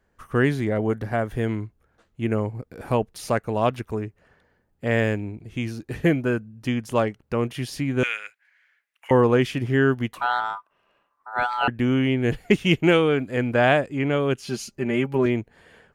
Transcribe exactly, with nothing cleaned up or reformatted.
crazy, I would have him, you know, helped psychologically. And he's and the dude's like, don't you see the correlation here between what you're doing and, you know, and, and that, you know, it's just enabling